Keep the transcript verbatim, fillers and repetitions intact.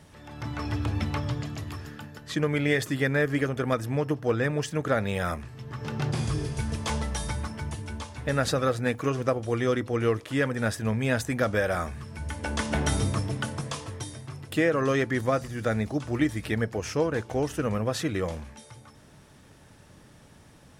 Συνομιλίες στη Γενέβη για τον τερματισμό του πολέμου στην Ουκρανία. Ένας άνδρας νεκρός μετά από πολλή ώρη πολιορκία με την αστυνομία στην Καμπέρα. Και ρολόι επιβάτη του Τιτανικού πουλήθηκε με ποσό ρεκόρ στο Ηνωμένο Βασίλειο.